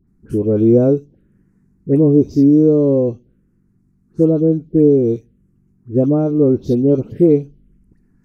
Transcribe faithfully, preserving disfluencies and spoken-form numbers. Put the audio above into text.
su realidad, hemos decidido solamente llamarlo el señor G,